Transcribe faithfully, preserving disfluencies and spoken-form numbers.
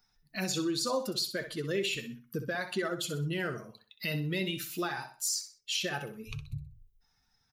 As a result of speculation, the backyards are narrow and many flats shadowy.